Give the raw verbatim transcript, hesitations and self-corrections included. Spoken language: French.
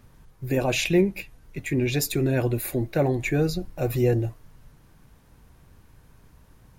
Vera Schlink est une gestionnaire de fonds talentueuse à Vienne.